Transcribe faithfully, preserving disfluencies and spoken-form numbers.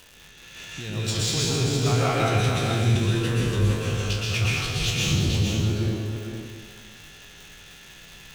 You know, it's just